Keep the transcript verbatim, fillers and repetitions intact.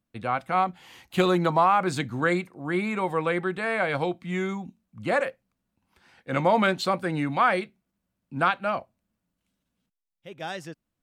dot com. Killing the Mob is a great read over Labor Day. I hope you get it. In a moment, something you might not know. Hey, guys. It's